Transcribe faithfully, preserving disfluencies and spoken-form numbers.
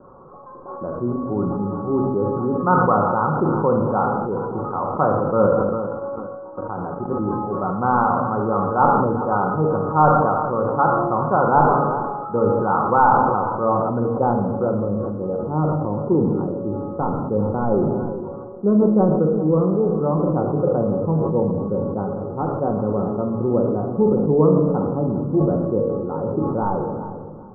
และที่ญี่ปุ่นมีผู้เสียชีวิตมากกว่าสามสิบคนจากเหตุภูเขาไฟระเบิดประธานาธิบดีโอบามาออกมายอมรับในการให้สัมภาษณ์กับโทรทัศน์ของสหรัฐโดยกล่าวว่าข่าวกรองอเมริกันประเมินศักยภาพของกลุ่มไอซิสต่ำเกินไปและในการประท้วงเรียกร้องประชาธิปไตยในฮ่องกงเกิดการปะทะกันระหว่างตำรวจและผู้ประท้วงทำให้มีผู้บาดเจ็บหลายสิบราย